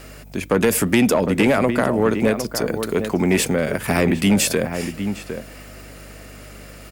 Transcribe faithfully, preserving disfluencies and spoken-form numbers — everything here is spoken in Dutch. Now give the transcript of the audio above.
Dus Baudet verbindt al die dingen aan elkaar. We hoorden het net, het, het, het communisme, geheime diensten.